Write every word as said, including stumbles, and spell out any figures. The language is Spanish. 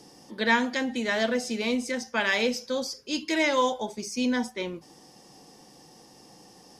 gran cantidad de residencias para estos y creó oficinas de empleo.